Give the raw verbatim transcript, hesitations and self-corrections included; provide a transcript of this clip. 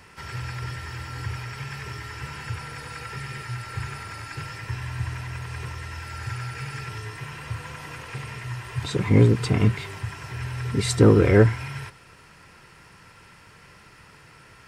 So here's the tank. He's still there.